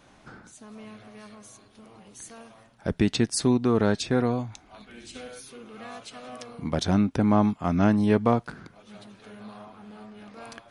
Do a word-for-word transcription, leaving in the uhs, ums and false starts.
Apicitsu durachero. Bhajante mam ananya bhak.